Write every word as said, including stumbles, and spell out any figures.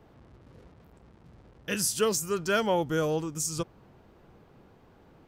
It's just the demo build. This is a